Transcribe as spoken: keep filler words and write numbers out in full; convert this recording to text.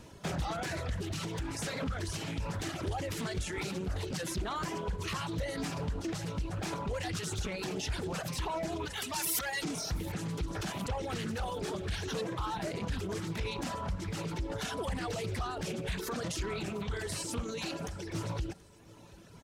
Alright, second verse. What if my dream does not happen? Would I just change what I've told my friends? Don't wanna know who I would be when I wake up from a dreamer's sleep.